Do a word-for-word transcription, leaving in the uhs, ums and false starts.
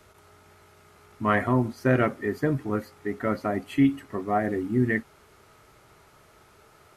My home setup is simplest because I cheat to provide a Unix